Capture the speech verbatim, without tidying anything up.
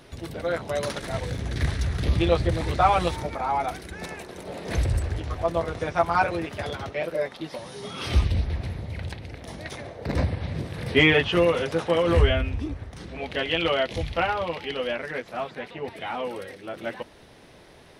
putero de juegos acá, güey. Y los que me gustaban los compraba, la verdad. Y fue cuando renté esa madre, güey, dije, a la verga, de aquí soy. Sí, de hecho, ese juego lo habían, como que alguien lo había comprado y lo había regresado, se había equivocado, güey. La, la